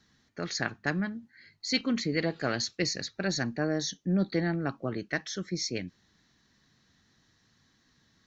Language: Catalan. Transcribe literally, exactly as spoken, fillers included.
del certamen si considera que les peces presentades no tenen la qualitat suficient.